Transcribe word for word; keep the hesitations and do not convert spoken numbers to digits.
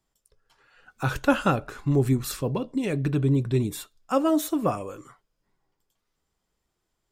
Ach tak, mówił swobodnie, jak gdyby nigdy nic, awansowałem.